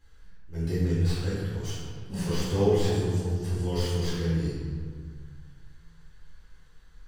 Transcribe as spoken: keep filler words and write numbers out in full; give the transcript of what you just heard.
Men det med respekt også. Forståelse for, for, for vores forskellige.